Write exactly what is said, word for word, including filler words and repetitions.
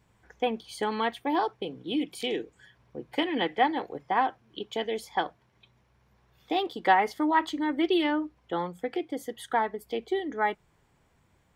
Thank you so much for helping. You too. We couldn't have done it without each other's help. Thank you guys for watching our video. Don't forget to subscribe and stay tuned, right?